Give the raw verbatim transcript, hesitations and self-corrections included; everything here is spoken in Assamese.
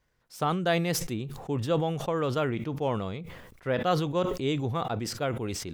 চান ডাইনেষ্টি, সূৰ্য বংশৰ ৰজা ঋতুপৰ্ণই ত্ৰেতা যুগত এই গুহা আৱিষ্কাৰ কৰিছিল।